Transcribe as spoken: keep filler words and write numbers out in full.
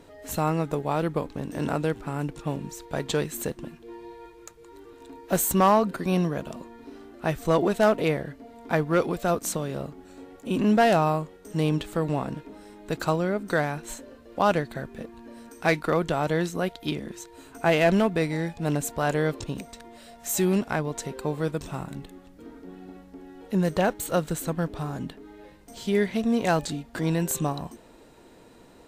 Song of the Water Boatman and Other Pond Poems by Joyce Sidman. A small green riddle. I float without air, I root without soil, eaten by all, named for one, the color of grass, water carpet. I grow daughters like ears, I am no bigger than a splatter of paint. Soon I will take over the pond. In the depths of the summer pond, here hang the algae green and small.